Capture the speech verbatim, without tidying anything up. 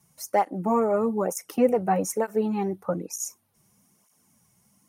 that Boro was killed by Slovenian police.